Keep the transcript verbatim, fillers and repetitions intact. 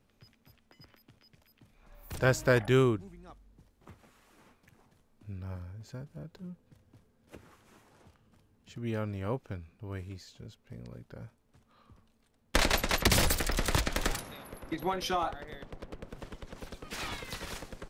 That's that dude. Nah, is that that dude? Should be out in the open, the way he's just being like that. He's one shot. Right here.